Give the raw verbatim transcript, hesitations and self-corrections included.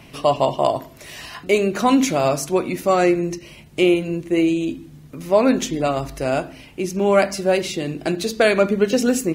Ha ha ha. In contrast, what you find in the voluntary laughter is more activation. And just bearing in mind, people are just listening